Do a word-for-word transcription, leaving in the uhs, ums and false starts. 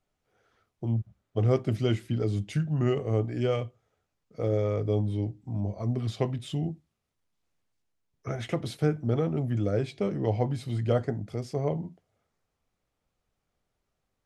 Und man hört dann vielleicht viel, also Typen hö- hören eher äh, dann so ein anderes Hobby zu. Äh, Ich glaube, es fällt Männern irgendwie leichter über Hobbys, wo sie gar kein Interesse haben.